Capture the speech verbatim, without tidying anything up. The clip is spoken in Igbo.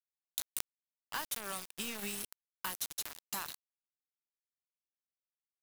Achọrọ m iri achịcha taa.